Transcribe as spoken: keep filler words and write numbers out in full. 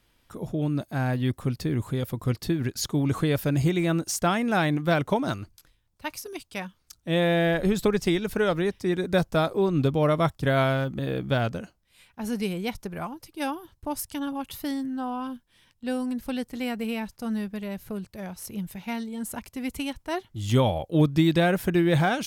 Hon är ju kulturchef och kulturskolchefen Helene Steinlein. Välkommen! Tack så mycket. Eh, hur står det till för övrigt i detta underbara, vackra eh, väder? Alltså det är jättebra tycker jag. Påsken har varit fin och lugn, får lite ledighet och nu är det fullt ös inför helgens aktiviteter. Ja, och det är därför du är här